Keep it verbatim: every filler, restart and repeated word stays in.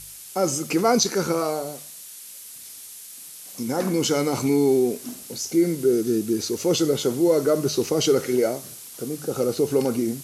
אז כיוון שככה הנהגנו שאנחנו עוסקים בסופו של השבוע, גם בסופה של הקריאה, תמיד ככה לסוף לא מגיעים,